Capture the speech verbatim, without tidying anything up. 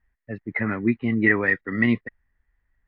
has become a weekend getaway for many families.